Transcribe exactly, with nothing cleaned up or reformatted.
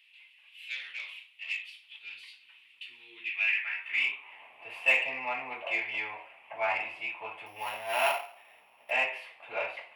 third of x plus two divided by three. The second one would give you y is equal to one half x plus